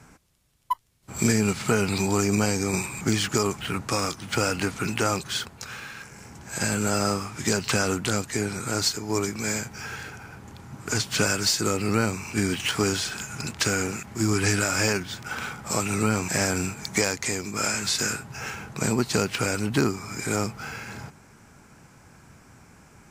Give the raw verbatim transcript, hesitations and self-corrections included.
Me and a friend, Willie Mangum, we used to go to the park to try different dunks. And uh, we got tired of dunking, and I said, Willie, man, let's try to sit on the rim. We would twist and turn. We would hit our heads on the rim. And the guy came by and said, man, what y'all trying to do, you know?